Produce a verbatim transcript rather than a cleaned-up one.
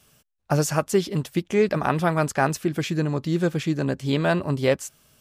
Also es hat sich entwickelt, am Anfang waren es ganz viele verschiedene Motive, verschiedene Themen und jetzt